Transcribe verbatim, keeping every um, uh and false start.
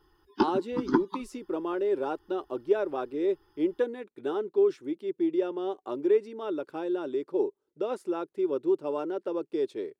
આજે યુટીસી પ્રમાણે રાતના અગિયાર વાગ્યે ઇન્ટરનેટ જ્ઞાનકોશ વિકિપીડિયામાં અંગ્રેજીમાં લખાયેલાં લેખો દસ લાખથી વધુ થવાના તબક્કે છે.